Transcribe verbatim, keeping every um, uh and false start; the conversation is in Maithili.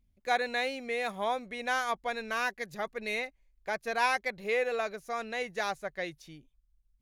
करनईमे हम बिना अपन नाक झँपने कचराक ढेर लगसँ नहि जा सकै छी।